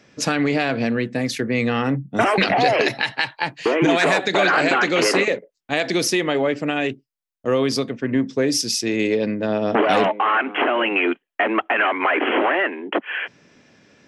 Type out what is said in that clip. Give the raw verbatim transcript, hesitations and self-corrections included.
Time we have, Henry. Thanks for being on. Okay. no, I have to go. I have to go see it. I have to go see it. My wife and I are always looking for new places to see. And uh, well, I, I'm telling you, and and uh, my friend